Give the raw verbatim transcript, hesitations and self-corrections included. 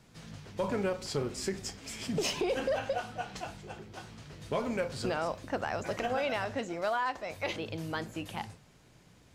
Welcome to episode sixteen. Welcome to episode... No, because I was looking away now because you were laughing. In Muncie,